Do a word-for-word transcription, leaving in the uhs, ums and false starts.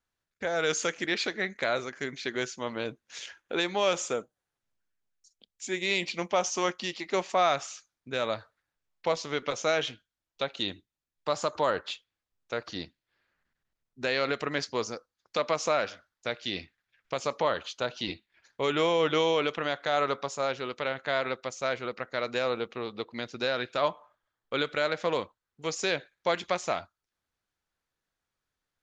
Cara, eu só queria chegar em casa quando chegou esse momento. Falei, moça, seguinte, não passou aqui, o que que eu faço? Dela, posso ver passagem? Tá aqui. Passaporte? Tá aqui. Daí eu olhei pra minha esposa, tua passagem? Tá aqui. Passaporte? Tá aqui. Olhou, olhou, olhou pra minha cara, olhou a passagem, olhou pra minha cara, olhou a passagem, olhou pra cara dela, olhou pro documento dela e tal. Olhou pra ela e falou, você pode passar.